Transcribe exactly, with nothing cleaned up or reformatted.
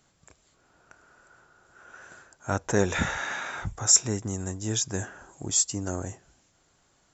отель последней надежды устиновой